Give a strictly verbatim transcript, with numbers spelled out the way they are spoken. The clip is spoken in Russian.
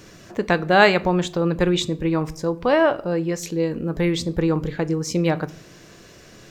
И тогда я помню, что на первичный прием в ЦЛП, если на первичный прием приходила семья,